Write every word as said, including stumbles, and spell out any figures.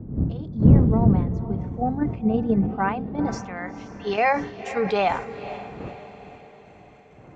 eight-year romance with former Canadian Prime Minister Pierre Trudeau.